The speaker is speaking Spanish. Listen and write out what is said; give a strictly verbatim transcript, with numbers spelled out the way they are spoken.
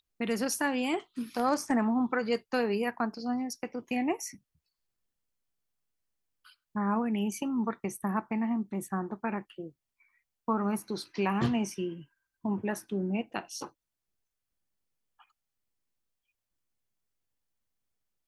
Pero eso está bien. Todos tenemos un proyecto de vida. ¿Cuántos años es que tú tienes? Ah, buenísimo, porque estás apenas empezando para que formes tus planes y cumplas tus metas.